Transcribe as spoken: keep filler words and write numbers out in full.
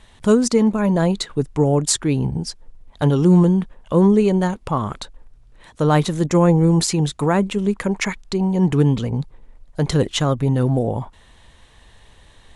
closed in by night with broad screens, and illumined only in that part, the light of the drawing-room seems gradually contracting and dwindling, until it shall be no more.